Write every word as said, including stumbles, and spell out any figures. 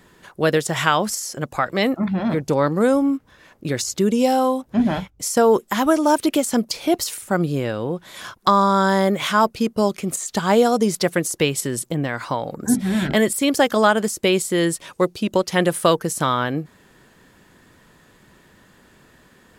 whether it's a house, an apartment, mm-hmm. your dorm room, your studio. Mm-hmm. So I would love to get some tips from you on how people can style these different spaces in their homes. Mm-hmm. And it seems like a lot of the spaces where people tend to focus on